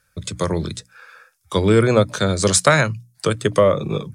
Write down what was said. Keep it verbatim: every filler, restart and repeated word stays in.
типу, рулить. Коли ринок зростає, то, типу,